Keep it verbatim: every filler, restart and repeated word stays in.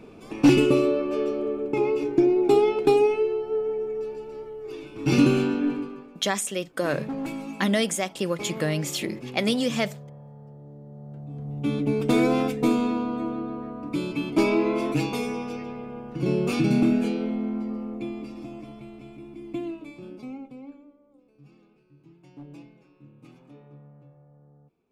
Just let go. I know exactly what you're going through. And then you have